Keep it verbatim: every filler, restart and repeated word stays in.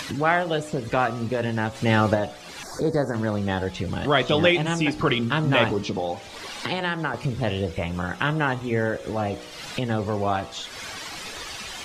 wireless has gotten good enough now that it doesn't really matter too much. Right, the latency is pretty I'm negligible. Not, and I'm not a competitive gamer. I'm not here, like, in Overwatch